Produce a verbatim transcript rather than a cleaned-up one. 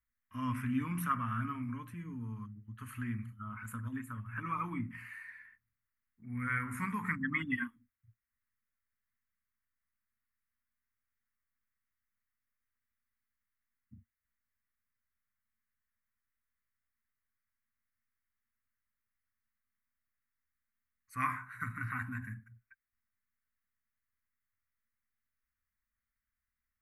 اه في اليوم سبعة، انا ومراتي و- وطفلين، فحسبها لي سبعة، حلوة قوي. و- وفندق كان جميل يعني. صح.